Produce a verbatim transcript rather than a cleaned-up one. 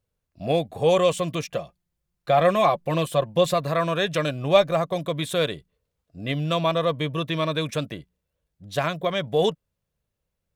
ମୁଁ ଘୋର ଅସନ୍ତୁଷ୍ଟ, କାରଣ ଆପଣ ସର୍ବସାଧାରଣରେ ଜଣେ ନୂଆ ଗ୍ରାହକଙ୍କ ବିଷୟରେ ନିମ୍ନ ମାନର ବିବୃତିମାନ ଦେଉଛନ୍ତି, ଯାହାଙ୍କୁ ଆମେ ବହୁତ